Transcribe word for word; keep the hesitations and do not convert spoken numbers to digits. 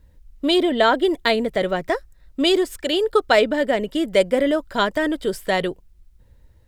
మీరు లాగిన్ అయిన తరువాత, మీరు స్క్రీన్కు పైభాగానికి దగ్గరలో ఖాతాను చూస్తారు.